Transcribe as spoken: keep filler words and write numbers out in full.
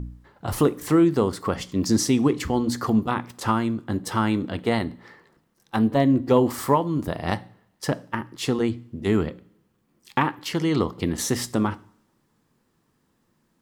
I flick through those questions and see which ones come back time and time again, and then go from there to actually do it. Actually look in a systematic